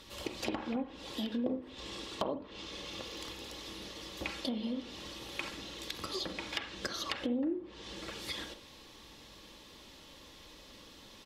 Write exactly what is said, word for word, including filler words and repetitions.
No, egg move. Oh. There you go. Spoon.